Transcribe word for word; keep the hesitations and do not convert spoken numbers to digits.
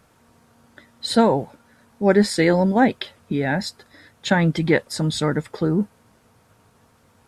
“So, what is Salem like?” he asked, trying to get some sort of clue.